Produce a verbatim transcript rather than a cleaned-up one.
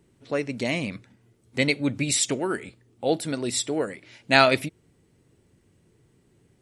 play the game, then it would be story. Ultimately story. Now, if you